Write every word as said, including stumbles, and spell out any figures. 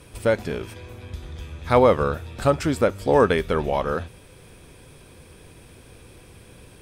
effective. However, countries that fluoridate their water